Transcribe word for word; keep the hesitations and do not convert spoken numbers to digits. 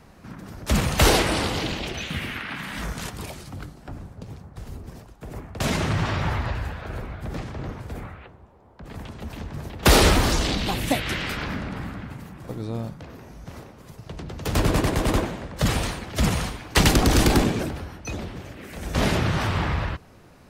Pathetic. Fuck is that?